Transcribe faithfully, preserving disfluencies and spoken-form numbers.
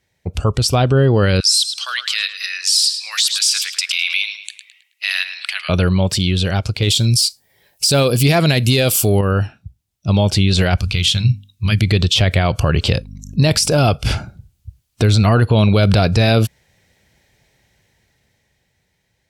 purpose library, whereas PartyKit is more specific to gaming and kind of other multi-user applications. So if you have an idea for a multi-user application, it might be good to check out PartyKit. Next up, there's an article on web dot dev.